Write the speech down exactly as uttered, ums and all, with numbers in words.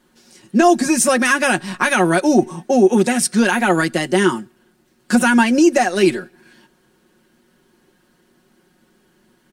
No, because it's like, man, I gotta, I gotta write, ooh, ooh, ooh, that's good. I gotta write that down. Because I might need that later.